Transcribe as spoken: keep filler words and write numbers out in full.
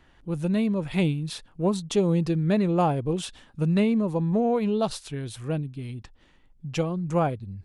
With the name of Haynes was joined in many libels the name of a more illustrious renegade, John Dryden.